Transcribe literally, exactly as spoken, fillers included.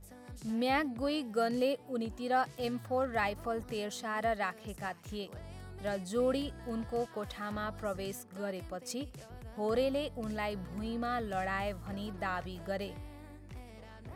म्याकगुइगनले उनीतिर M four rifle तेर्स्याएर राखेका थिए र जोडी उनको कोठामा प्रवेश गरेपछि होरेले उनलाई भुइँमा लडाए भनी दावी गरे।